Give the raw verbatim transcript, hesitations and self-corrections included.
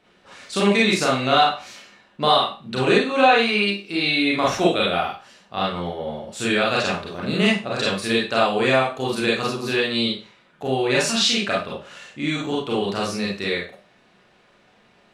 そのケリーさんがまあどれぐらい、えーまあ、福岡があのそういう赤ちゃんとかにね赤ちゃんを連れた親子連れ家族連れにこう優しいかということを尋ねて